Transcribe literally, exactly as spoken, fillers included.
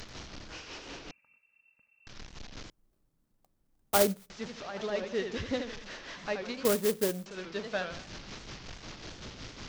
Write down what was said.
I def I'd like to I did cause this in sort of defense.